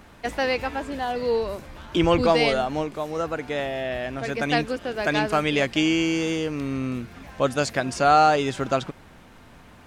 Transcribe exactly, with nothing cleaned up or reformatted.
Està bé que facin alguna cosa I molt potent. còmode, molt còmode perquè, no perquè sé, tenim, tenim casa, família aquí, pots descansar i disfrutar els